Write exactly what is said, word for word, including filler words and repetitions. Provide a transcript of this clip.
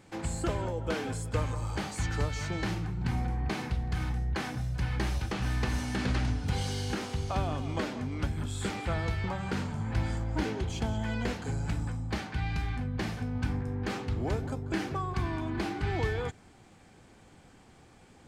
So many stars crashing. I'm a mess without my old China girl. Wake up in